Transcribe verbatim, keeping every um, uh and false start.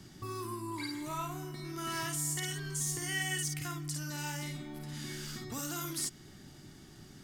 Ooh, all my senses come to life while I'm